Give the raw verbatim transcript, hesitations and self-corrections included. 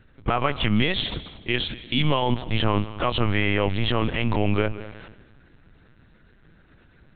Maar wat je mist, is iemand die zo'n Casemiro of die zo'n Engonge